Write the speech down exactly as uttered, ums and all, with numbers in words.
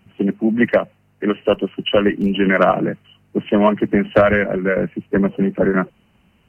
gestione pubblica e lo Stato sociale in generale. Possiamo anche pensare al sistema sanitario nazionale.